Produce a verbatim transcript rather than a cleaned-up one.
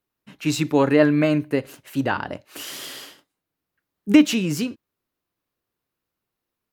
ci si può realmente fidare. Decisi